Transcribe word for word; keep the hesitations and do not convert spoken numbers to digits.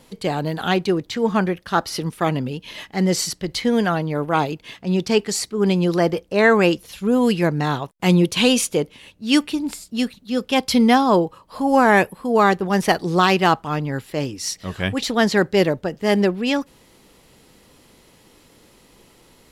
sit down and I do two hundred cups in front of me, and this is Patoon on your right, and you take a spoon and you let it aerate through your mouth and you taste it, you can you you'll get to know who are who are the ones that light up on your face. Okay. Which ones are bitter. But then the real